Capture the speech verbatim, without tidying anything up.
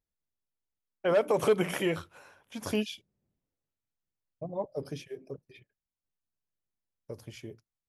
Et là, t'es en train d'écrire. Tu triches. Non, non, t'as triché, t'as triché, t'as triché.